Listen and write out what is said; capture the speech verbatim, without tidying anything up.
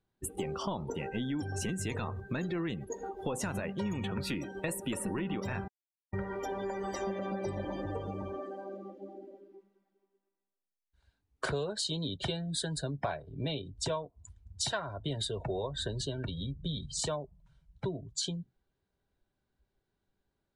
点 com 点 A U 闲斜杠 Mandarin 或下载应用程序 S B S Radio App。可喜你天生成百媚娇，恰便是活神仙离碧霄。杜青。